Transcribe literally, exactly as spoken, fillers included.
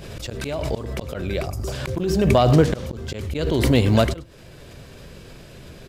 अच्छा किया और पकड़ लिया। पुलिस ने बाद में ट्रक को चेक किया तो उसमें हिमाचल